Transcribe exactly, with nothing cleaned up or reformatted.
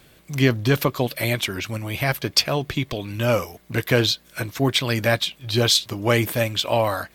give difficult answers, when we have to tell people no, because unfortunately that's just the way things are.